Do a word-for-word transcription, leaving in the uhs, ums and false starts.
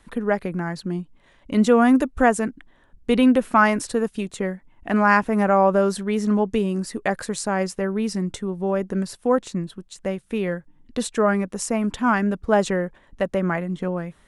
could recognize me, enjoying the present, bidding defiance to the future, and laughing at all those reasonable beings who exercise their reason to avoid the misfortunes which they fear, destroying at the same time the pleasure that they might enjoy.